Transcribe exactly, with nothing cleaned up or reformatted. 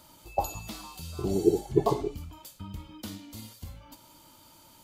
ぐるぐるくるくる。